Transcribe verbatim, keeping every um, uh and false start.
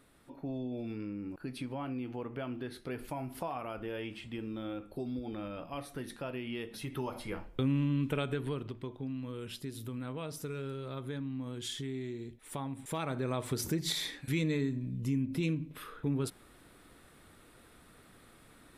Cu câțiva ani vorbeam despre fanfara de aici din comună. Astăzi care e situația? Într-adevăr, după cum știți dumneavoastră, avem și fanfara de la Făstâci. Vine din timp, cum vă